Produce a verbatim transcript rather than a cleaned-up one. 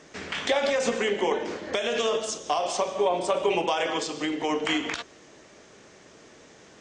क्या किया supreme court? पहले तो आप सबको हम सबको मुबारक हो सुप्रीम कोर्ट की